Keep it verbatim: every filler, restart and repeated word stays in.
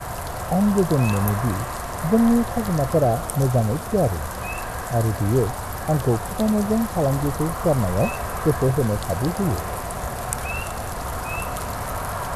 अंगजों मोनोदि जोंनि खाजोनाफोरा मोजाङै थियारि आरो बेयो आंखौ फुटानजों फालांगिखौ गारनायाव गोसो होनो खाबु होयो।